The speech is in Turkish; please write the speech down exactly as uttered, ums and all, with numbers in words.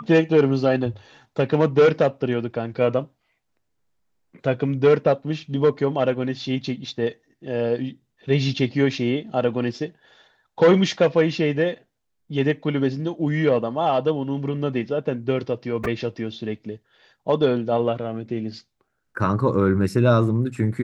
Direktörümüz aynen. Takıma dört attırıyordu kanka adam. Takım dört atmış. Bir bakıyorum Aragones şeyi çek işte e, reji çekiyor şeyi Aragones'i. Koymuş kafayı şeyde yedek kulübesinde uyuyor adam. Ha, adam onun umurunda değil. Zaten dört atıyor, beş atıyor sürekli. O da öldü Allah rahmet eylesin. Kanka ölmesi lazımdı çünkü